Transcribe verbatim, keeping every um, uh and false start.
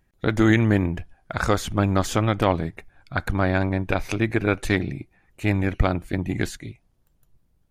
Rydw i'n mynd achos mae'n noson Nadolig ac mae angen dathlu gyda'r teulu cyn i'r plant fynd i gysgu.